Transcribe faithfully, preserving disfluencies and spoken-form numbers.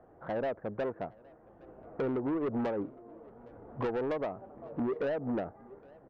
khayraadka dalka ee lagu idmaray gobolada iyo eedna